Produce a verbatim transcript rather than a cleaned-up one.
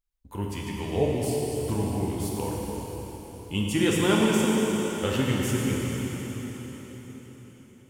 Крутить глобус в другую сторону. Интересная мысль, оживился Финн.